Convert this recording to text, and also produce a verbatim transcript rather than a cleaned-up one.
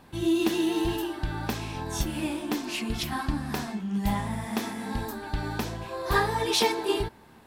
千水长蓝，阿里山的